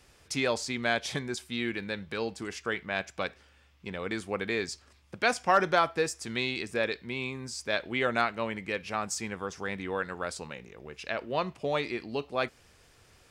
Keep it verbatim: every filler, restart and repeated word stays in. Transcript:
T L C match in this feud and then build to a straight match, but, you know, it is what it is. The best part about this, to me, is that it means that we are not going to get John Cena versus Randy Orton at WrestleMania, which at one point it looked like